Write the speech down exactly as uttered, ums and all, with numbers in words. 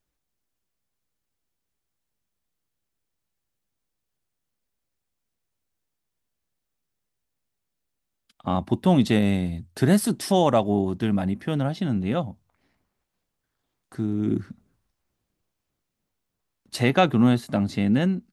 아, 보통 이제 드레스 투어라고들 많이 표현을 하시는데요. 그 제가 결혼했을 당시에는